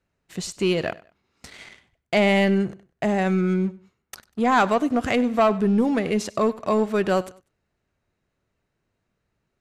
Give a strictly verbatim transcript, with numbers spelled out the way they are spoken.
investeren. En um, ja, wat ik nog even wou benoemen is ook over dat